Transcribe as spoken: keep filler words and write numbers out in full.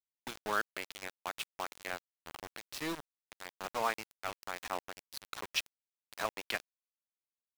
we weren't making as much money as we were hoping to. And I thought, oh, I need outside help. I need some coaching to help me get